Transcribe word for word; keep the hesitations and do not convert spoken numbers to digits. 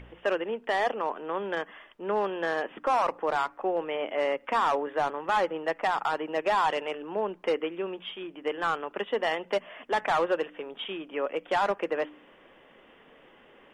Il Ministero dell'Interno non, non scorpora come eh, causa, non va ad, indaga- ad indagare nel monte degli omicidi dell'anno precedente la causa del femminicidio. È chiaro che deve essere